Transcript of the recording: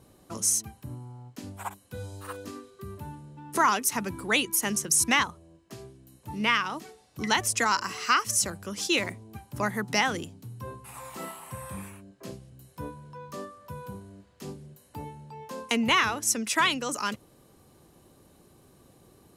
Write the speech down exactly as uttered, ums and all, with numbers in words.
Frogs have a great sense of smell. Now, let's draw a half circle here for her belly. And now, some triangles on